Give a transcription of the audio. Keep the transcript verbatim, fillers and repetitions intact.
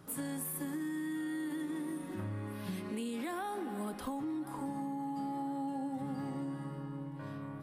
自私，你让我痛苦。